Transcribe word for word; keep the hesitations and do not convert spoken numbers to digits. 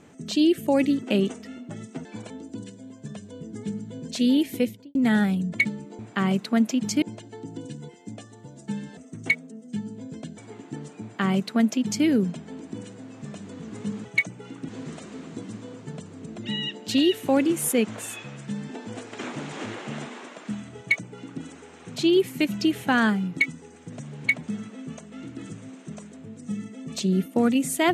G forty-eight, G fifty-nine, I twenty-two, I twenty-two, G forty-six, G fifty-five, G forty-seven,